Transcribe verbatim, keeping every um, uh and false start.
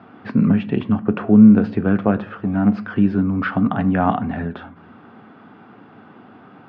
Abschließend möchte ich noch betonen, dass die weltweite Finanzkrise nun schon ein Jahr anhält.